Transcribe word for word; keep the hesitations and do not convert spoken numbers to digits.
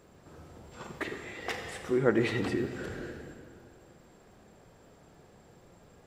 Okay, it's pretty hard to get into.